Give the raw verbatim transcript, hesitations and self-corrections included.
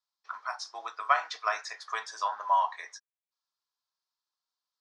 compatible with the range of latex printers on the market.